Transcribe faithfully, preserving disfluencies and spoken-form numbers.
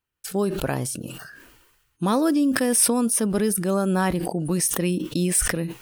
свой праздник. Молоденькое солнце брызгало на реку быстрые искры,